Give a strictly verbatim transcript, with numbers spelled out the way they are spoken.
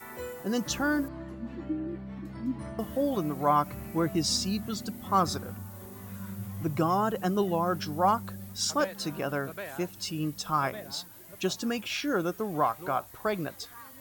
and then turn the hole in the rock where his seed was deposited. The god and the large rock slept together fifteen times, just to make sure that the rock got pregnant.